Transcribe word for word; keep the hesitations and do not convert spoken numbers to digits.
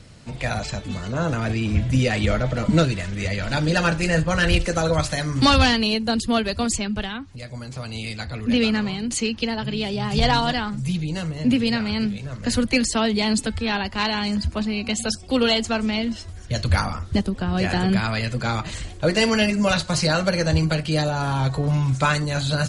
cada setmana, anava a dir dia i hora, però no direm dia i hora. Mila Martínez, bona nit, què tal, com estem? Molt bona nit, doncs molt bé, com sempre. Ja comença a venir la caloreta, divinament, no? Sí, quina alegria, ja, ja era hora. Divinament. Divinament. Ja, divinament. Que surti el sol, ja ens toqui a la cara i ens posi aquests colorets vermells. Ja tocava. Ja tocava, i ja tant. Ja tocava, ja tocava. Avui tenim una nit molt especial perquè tenim per aquí a la companya Susana